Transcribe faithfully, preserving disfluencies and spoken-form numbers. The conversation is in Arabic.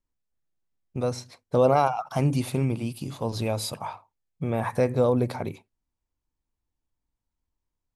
بس طب انا عندي فيلم ليكي فظيع الصراحة، محتاج اقولك عليه.